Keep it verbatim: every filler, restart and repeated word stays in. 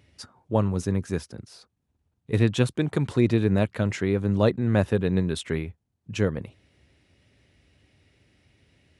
one was in existence. It had just been completed in that country of enlightened method and industry, Germany.